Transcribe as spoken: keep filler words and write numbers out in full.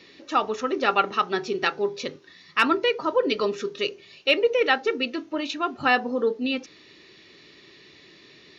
অবসরে যাবার ভাবনা চিন্তা করছেন, এমনটাই খবর নিগম সূত্রে। এমনিতেই রাজ্যে বিদ্যুৎ পরিষেবা ভয়াবহ রূপ নিয়েছে।